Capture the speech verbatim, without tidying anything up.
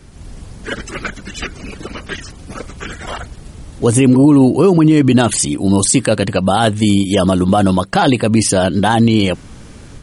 Waziri Mwigulu, wewe mwenyewe binafsi umehusika katika baadhi ya malumbano makali kabisa ndani ya